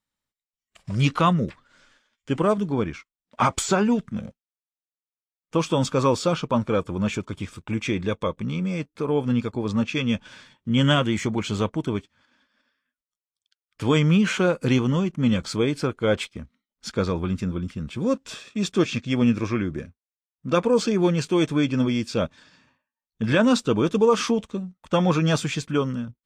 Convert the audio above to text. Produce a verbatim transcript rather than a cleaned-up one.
Никому. Ты правду говоришь? Абсолютную. То, что он сказал Саше Панкратову насчет каких-то ключей для папы, не имеет ровно никакого значения. Не надо еще больше запутывать. Твой Миша ревнует меня к своей циркачке, — сказал Валентин Валентинович. Вот источник его недружелюбия. Допросы его не стоят выеденного яйца. Для нас с тобой это была шутка, к тому же неосуществленная.